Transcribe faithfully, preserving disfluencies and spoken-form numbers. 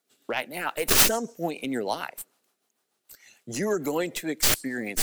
right now, at some point in your life, you are going to experience